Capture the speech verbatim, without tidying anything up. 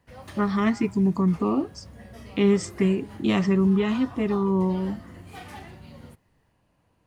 ajá, así como con todos, este, y hacer un viaje, pero